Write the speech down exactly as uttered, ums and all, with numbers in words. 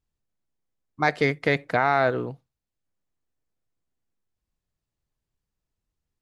Mas que, que é caro.